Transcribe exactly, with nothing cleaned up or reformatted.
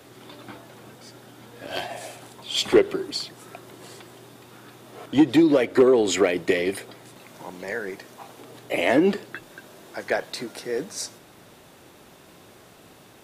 Uh, strippers. You do like girls, right, Dave? I'm married. And? I've got two kids.